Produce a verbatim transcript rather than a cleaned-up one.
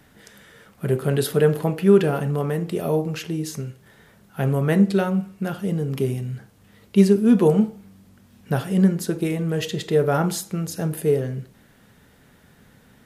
Oder du könntest vor dem Computer einen Moment die Augen schließen, einen Moment lang nach innen gehen. Diese Übung, nach innen zu gehen, möchte ich dir wärmstens empfehlen.